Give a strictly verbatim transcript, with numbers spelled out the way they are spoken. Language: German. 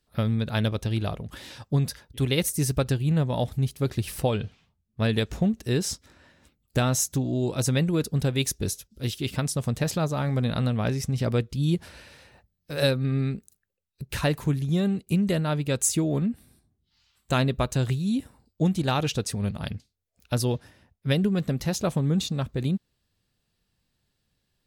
äh, mit einer Batterieladung. Und du lädst diese Batterien aber auch nicht wirklich voll, weil der Punkt ist, dass du, also wenn du jetzt unterwegs bist, ich, ich kann es nur von Tesla sagen, bei den anderen weiß ich es nicht, aber die ähm, kalkulieren in der Navigation deine Batterie und die Ladestationen ein. Also wenn du mit einem Tesla von München nach Berlin